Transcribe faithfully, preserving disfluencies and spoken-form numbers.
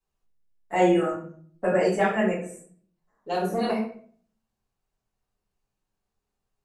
ايوه، فبقيتي عامله ميكس. لا بس انا بحب.